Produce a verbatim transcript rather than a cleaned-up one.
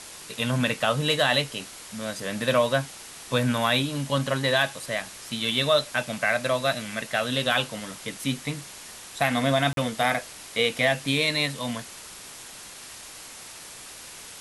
en los mercados ilegales, que donde se vende droga, pues no hay un control de datos. O sea, si yo llego a, a comprar droga en un mercado ilegal como los que existen, o sea, no me van a preguntar eh, qué edad tienes o